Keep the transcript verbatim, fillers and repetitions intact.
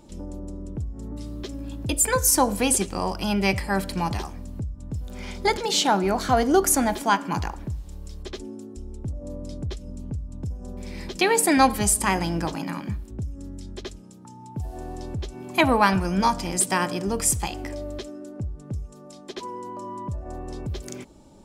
It's not so visible in the curved model. Let me show you how it looks on a flat model. There is an obvious styling going on. Everyone will notice that it looks fake.